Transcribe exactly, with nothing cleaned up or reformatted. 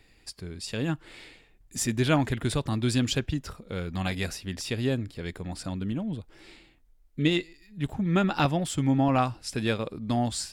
syrien. C'est déjà en quelque sorte un deuxième chapitre euh, dans la guerre civile syrienne qui avait commencé en deux mille onze. Mais du coup, même avant ce moment-là, c'est-à-dire dans